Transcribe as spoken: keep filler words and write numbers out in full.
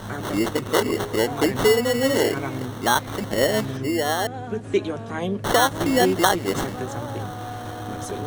Take your time. Something.